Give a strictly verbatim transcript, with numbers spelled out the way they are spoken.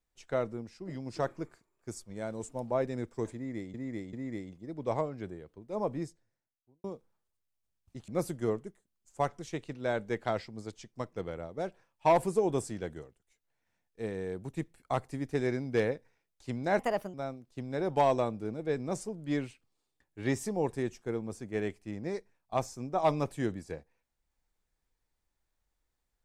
çıkardığım şu yumuşaklık kısmı, yani Osman Baydemir profiliyle ilgili, ilgili, ilgili, ilgili bu daha önce de yapıldı ama biz bunu nasıl gördük? Farklı şekillerde karşımıza çıkmakla beraber hafıza odasıyla gördük. Ee, bu tip aktivitelerin de kimler tarafından kimlere bağlandığını ve nasıl bir resim ortaya çıkarılması gerektiğini aslında anlatıyor bize.